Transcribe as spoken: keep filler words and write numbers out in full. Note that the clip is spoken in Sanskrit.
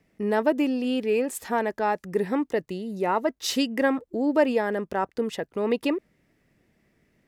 नवदिल्ली रेल्स्थानकात् गृहं प्रति यावच्छीघ्रं ऊबर् यानं प्राप्तुं शक्नोमि किम्?